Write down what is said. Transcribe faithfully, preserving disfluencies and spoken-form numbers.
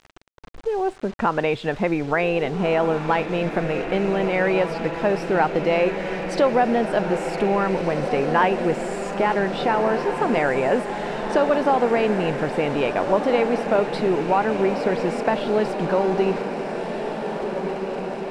It was the combination of heavy rain and hail and lightning from the inland areas to the coast throughout the day. Still remnants of the storm Wednesday night with scattered showers in some areas. So what does all the rain mean for San Diego? Well, today we spoke to water resources specialist Goldie